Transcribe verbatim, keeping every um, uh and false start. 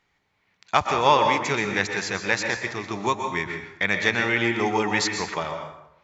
After all, retail investors have less capital to work with and a generally lower risk profile.